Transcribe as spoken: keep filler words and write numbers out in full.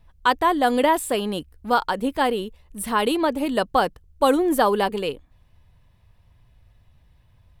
आता लंगडा सैनिक व अधिकारी झाडीमध्ये लपत पळून जाऊ लागले.